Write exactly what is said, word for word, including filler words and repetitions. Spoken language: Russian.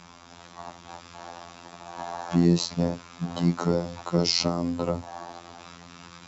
песня дикая кошандра